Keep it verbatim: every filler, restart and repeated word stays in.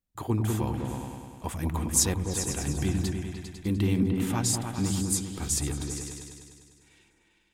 Grundform auf ein Konzept oder ein Bild, in dem fast nichts passiert.